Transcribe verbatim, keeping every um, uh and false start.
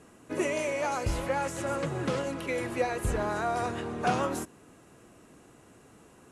Aș vrea să închei viața.